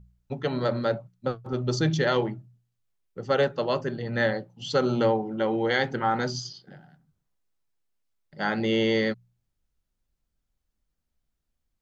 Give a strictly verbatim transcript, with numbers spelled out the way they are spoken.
ممكن ما, ما, ما تتبسطش قوي بفرق الطبقات اللي هناك، خصوصا لو لو وقعت مع ناس يعني.